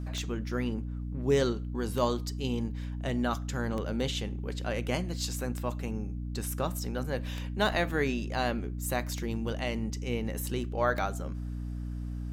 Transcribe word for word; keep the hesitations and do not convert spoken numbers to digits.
sexual dream will result in a nocturnal emission, which again, that just sounds fucking disgusting, doesn't it? Not every um, sex dream will end in a sleep orgasm.